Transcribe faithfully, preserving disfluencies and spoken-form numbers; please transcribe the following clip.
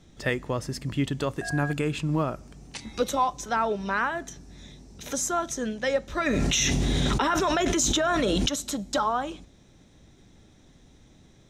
Take whilst his computer doth its navigation work. But art thou mad? For certain they approach. I have not made this journey just to die.